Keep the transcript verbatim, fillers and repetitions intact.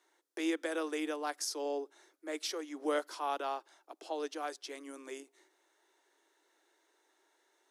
Be a better leader like Saul. Make sure you work harder. Apologize genuinely.